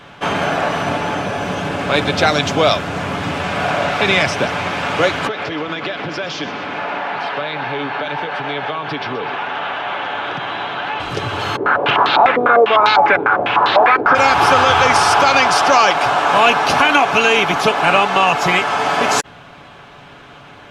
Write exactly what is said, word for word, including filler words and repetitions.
Made the challenge well. Iniesta. Break quickly when they get possession. Spain who benefit from the advantage rule. That's an absolutely stunning strike. I cannot believe he took that on, Martin. It, it's